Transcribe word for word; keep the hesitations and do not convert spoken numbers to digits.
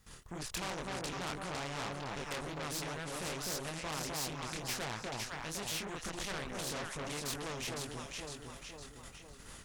whose tolerance did not cry out, but every muscle in her face and body seemed to contract, as if she were preparing herself for the explosion.